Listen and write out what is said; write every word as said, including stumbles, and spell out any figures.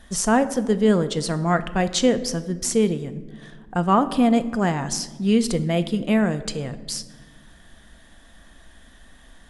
The sites of the villages are marked by chips of obsidian, a volcanic glass used in making arrow tips.